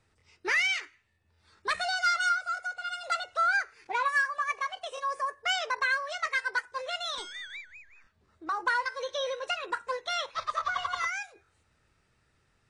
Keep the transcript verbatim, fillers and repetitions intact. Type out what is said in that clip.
Ma! Masaya na ako, susuot na naman yung damit ko. Wala lang ako mga damit eh, sinusuot pa eh. Babaho yan, magkakabaktol yan eh. Baho-baho na kilikili mo dyan, may baktol ka eh. Sakay mo yan.